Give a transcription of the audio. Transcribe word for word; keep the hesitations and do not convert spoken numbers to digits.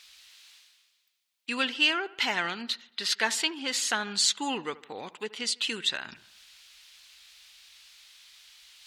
You will hear a parent discussing his son's school report with his tutor.